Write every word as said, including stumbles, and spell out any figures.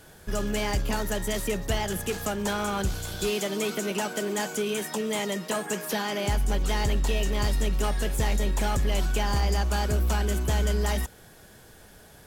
Mehr Accounts, als es hier Battles gibt von Non. Jeder, der nicht an mir glaubt, einen Atheisten nennen Doppelzeile. Erstmal deinen Gegner als ne Gott bezeichnen, komplett geil. Aber du fandest deine Leistung